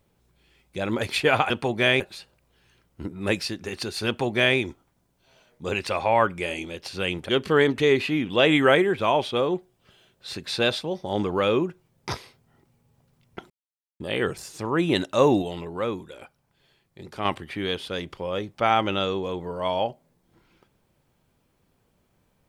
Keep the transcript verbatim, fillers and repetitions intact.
Got to make shots. Simple games makes it. It's a simple game, but it's a hard game at the same time. Good for M T S U. Lady Raiders also successful on the road. They are three and zero on the road uh, in Conference U S A play. Five and zero overall.